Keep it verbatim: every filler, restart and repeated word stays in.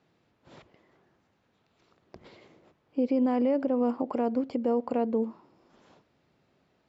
ирина аллегрова украду тебя украду